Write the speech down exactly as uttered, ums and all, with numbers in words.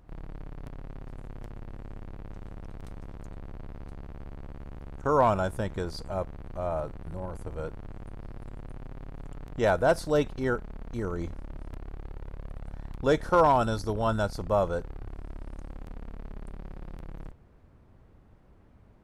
Huron, I think, is up uh, north of it. Yeah, that's Lake Erie. Erie. Lake Huron is the one that's above it.